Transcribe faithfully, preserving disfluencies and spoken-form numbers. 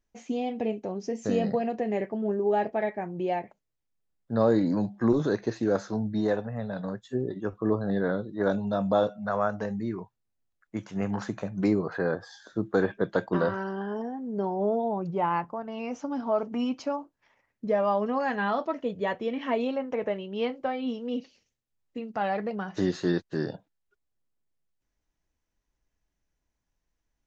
siempre, entonces sí es Eh, bueno tener como un lugar para cambiar. no, y un plus es que si vas un viernes en la noche, ellos por lo general llevan una, ba- una banda en vivo y tienes música en vivo, o sea, es súper espectacular. Ah, no, ya con eso, mejor dicho, ya va uno ganado porque ya tienes ahí el entretenimiento ahí mismo, sin pagar de Sí, más. sí, sí.